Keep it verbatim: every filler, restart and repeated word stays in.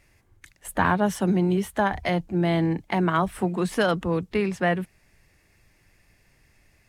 starter som minister, at man er meget fokuseret på dels, hvad det